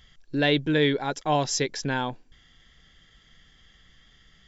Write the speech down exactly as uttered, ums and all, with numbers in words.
Lay blue at R six now.